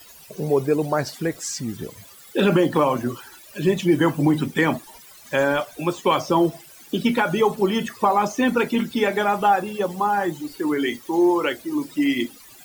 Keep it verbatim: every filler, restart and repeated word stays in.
um modelo mais flexível? Veja bem, Cláudio, a gente viveu por muito tempo é, uma situação em que cabia ao político falar sempre aquilo que agradaria mais o seu eleitor, aquilo que